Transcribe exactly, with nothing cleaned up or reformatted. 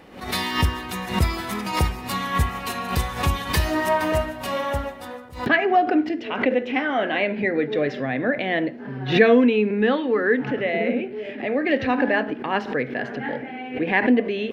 Hi, welcome to Talk of the Town. I am here with Joyce Reimer and Joni Millward today, and we're going to talk about the Osprey Festival. We happen to be